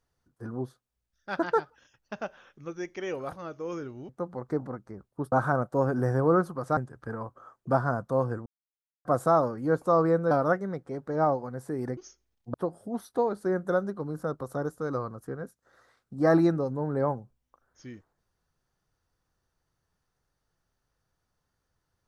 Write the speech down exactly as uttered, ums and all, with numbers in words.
del bus. No te creo, bajan a todos del bus. ¿Esto por qué? Porque justo bajan a todos, les devuelven su pasaje, pero bajan a todos del bus. Pasado, yo he estado viendo, la verdad que me quedé pegado con ese directo. Justo, justo estoy entrando y comienza a pasar esto de las donaciones y alguien donó un león. Sí.